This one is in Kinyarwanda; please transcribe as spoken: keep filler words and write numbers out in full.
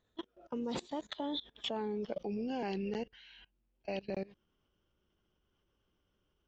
amasaka nsanga umwana ararira